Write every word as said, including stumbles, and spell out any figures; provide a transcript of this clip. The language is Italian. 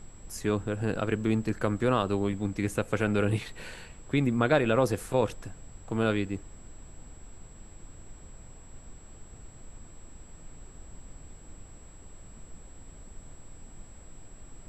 Lazio, eh, avrebbe vinto il campionato con i punti che sta facendo Ranieri. Quindi magari la rosa è forte, come la vedi?